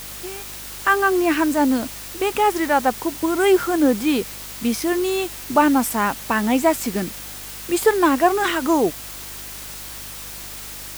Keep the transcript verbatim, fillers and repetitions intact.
आं आंनि हान्जानो बे गाज्रि रादाबखौ बोरै होनो दि बिसोरनि बानासआ बाङाइ जासिगोन? बिसोर नागारनो हागौ।